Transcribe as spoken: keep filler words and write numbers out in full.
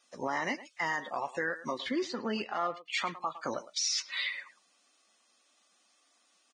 Atlantic, and author most recently of Trumpocalypse.